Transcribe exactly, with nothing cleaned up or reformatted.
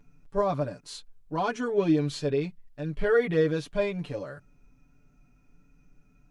Providence, Roger Williams City, and Perry Davis Painkiller.